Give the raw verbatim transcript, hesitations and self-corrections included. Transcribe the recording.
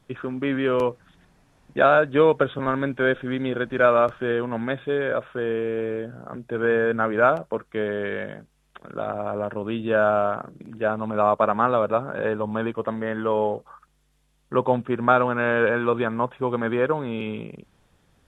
hice un vídeo. Ya yo personalmente decidí mi retirada hace unos meses, hace antes de Navidad, porque la, la rodilla ya no me daba para más, la verdad. Eh, los médicos también lo, lo confirmaron en, el, en los diagnósticos que me dieron y,